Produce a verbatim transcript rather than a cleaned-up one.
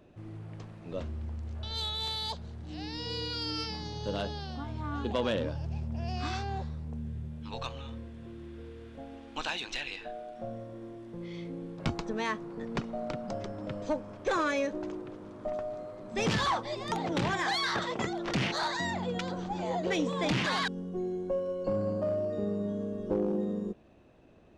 唔該。太太，呢包咩嚟㗎？唔好咁啦，我帶羊仔嚟啊！做咩啊？仆街啊！死我！我啦！未死。